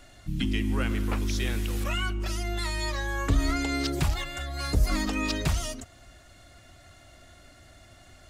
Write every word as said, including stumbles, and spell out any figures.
D J Remy produciendo.